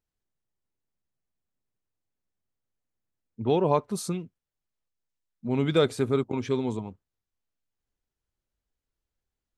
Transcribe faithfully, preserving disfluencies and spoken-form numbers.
Doğru, haklısın. Bunu bir dahaki sefere konuşalım o zaman.